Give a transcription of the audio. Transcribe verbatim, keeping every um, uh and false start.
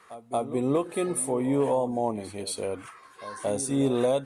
"I've been looking for you all morning," he said, as he led